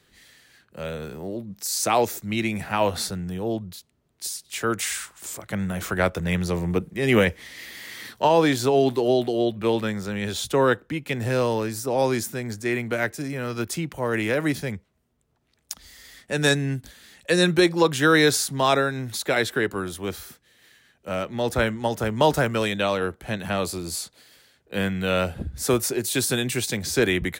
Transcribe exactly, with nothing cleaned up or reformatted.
uh, old South Meeting House and the old church, fucking, I forgot the names of them, but anyway, all these old, old, old buildings. I mean, historic Beacon Hill, these, all these things dating back to, you know, the Tea Party, everything. And then, and then big, luxurious, modern skyscrapers with uh, multi, multi, multi-million dollar penthouses. And uh, so it's it's just an interesting city because